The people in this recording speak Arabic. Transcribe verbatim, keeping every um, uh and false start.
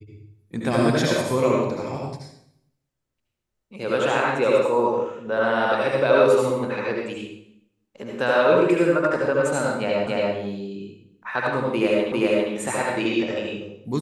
انت ما عندكش افكار ولا اقتراحات؟ يا باشا عندي افكار، ده انا بحب قوي اصمم الحاجات دي. انت قول لي كده، المكتب ده مثلا يعني يعني حجمه قد إيه؟ يعني يعني مساحه قد ايه تقريبا؟